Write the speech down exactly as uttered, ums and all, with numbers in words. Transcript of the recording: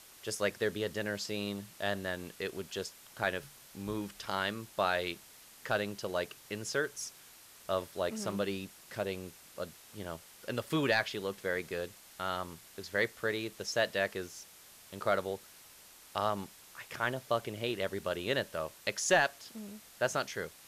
just like there'd be a dinner scene, and then it would just kind of move time by cutting to like inserts of like mm-hmm. somebody cutting a, you know, and the food actually looked very good. Um, it was very pretty. The set deck is incredible. Um, I kind of fucking hate everybody in it though, except mm-hmm. that's not true.